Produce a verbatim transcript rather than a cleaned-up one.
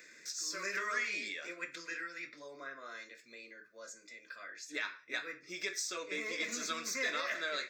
So Literally, it would literally blow my mind if Maynard wasn't in Cars three. Yeah, yeah. Would... He gets so big, he gets his own spin-off, and they're like,